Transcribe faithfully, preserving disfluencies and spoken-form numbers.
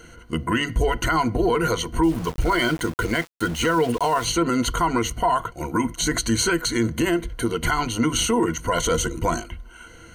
The Greenport Town Board has approved the plan to connect the Gerald R. Simmons Commerce Park on Route sixty-six in Ghent to the town's new sewage processing plant.